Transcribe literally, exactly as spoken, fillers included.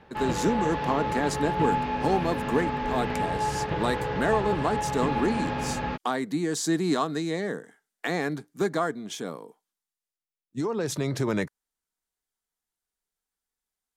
The Zoomer Podcast Network, home of great podcasts like Marilyn Lightstone Reads, Idea City on the Air, and The Garden Show. You're listening to an